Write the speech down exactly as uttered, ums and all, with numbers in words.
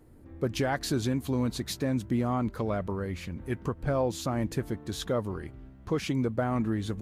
But JAXA's influence extends beyond collaboration. It propels scientific discovery, pushing the boundaries of